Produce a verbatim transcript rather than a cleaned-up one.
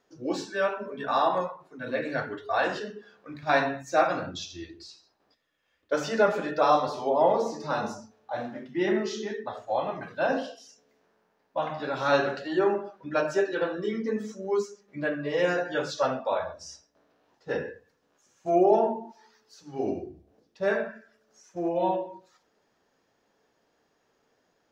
groß werden und die Arme von der Länge her gut reichen und kein Zerren entsteht. Das sieht dann für die Dame so aus, sie tanzt einen bequemen Schritt nach vorne mit rechts, macht ihre halbe Drehung und platziert ihren linken Fuß in der Nähe ihres Standbeins. Tap, vor, zwei, tap, vor,